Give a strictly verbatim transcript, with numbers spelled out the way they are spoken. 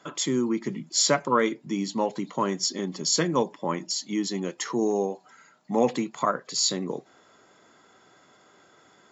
to, we could separate these multi-points into single points using a tool multi-part to single.